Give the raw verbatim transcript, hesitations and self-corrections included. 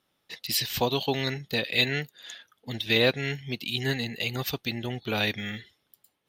Diese Forderungen der N und werden mit ihnen in enger Verbindung bleiben.